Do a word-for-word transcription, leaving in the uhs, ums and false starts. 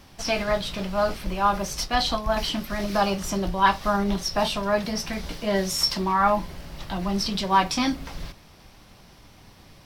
Stay to register to vote for the August special election for anybody that's in the Blackburn Special Road District is tomorrow, uh, Wednesday, July tenth.